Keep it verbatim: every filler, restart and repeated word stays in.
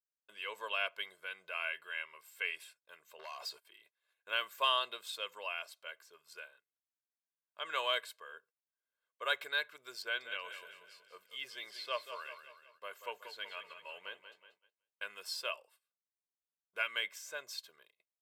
and the overlapping Venn diagram of faith and philosophy, and I'm fond of several aspects of Zen. I'm no expert, but I connect with the Zen notions of easing suffering by focusing on the moment and the self. That makes sense to me,